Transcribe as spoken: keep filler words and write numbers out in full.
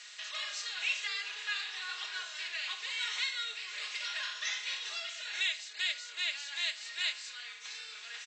Closer! He's down the mountain. I'm not doing it. I'll put my head over it. Let's get closer! Miss, miss, miss, miss, miss.